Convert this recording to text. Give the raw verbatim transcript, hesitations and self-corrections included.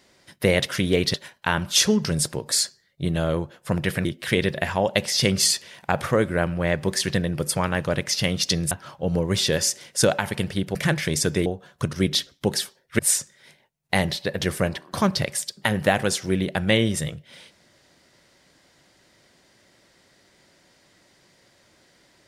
They had created um, children's books, you know, from different, they created a whole exchange uh, program where books written in Botswana got exchanged in or Mauritius. So African people countries, so they could read books and a different context. And that was really amazing.